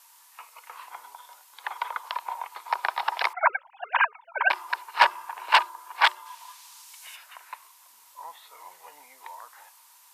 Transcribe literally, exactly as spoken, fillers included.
Also, when you are